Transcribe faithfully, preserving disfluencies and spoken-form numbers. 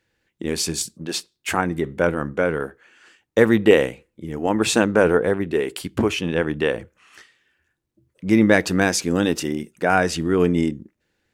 You know, it's just, just trying to get better and better every day. You know, one percent better every day. Keep pushing it every day. Getting back to masculinity, guys, you really need